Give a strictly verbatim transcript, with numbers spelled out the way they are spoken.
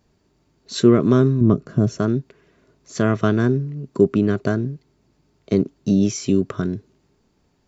Suratman Markasan Saravanan Gopinathan and Yee Siew Pun